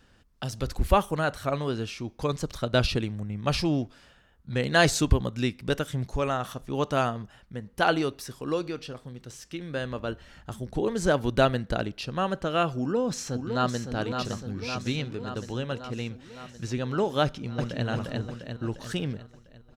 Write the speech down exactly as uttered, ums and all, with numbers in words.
אז בתקופה האחרונה התחלנו איזשהו קונספט חדש של אימונים, משהו בעיניי סופר מדליק, בטח עם כל החפירות המנטליות, פסיכולוגיות שאנחנו מתעסקים בהן, אבל אנחנו קוראים לזה עבודה מנטלית, שמה המטרה הוא לא סדנה מנטלית שאנחנו יושבים ומדברים על כלים, וזה גם לא רק אימון, אלא לוקחים